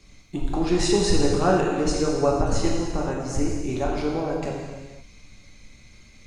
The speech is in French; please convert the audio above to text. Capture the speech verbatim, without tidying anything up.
Une congestion cérébrale laisse le roi partiellement paralysé et largement accamé.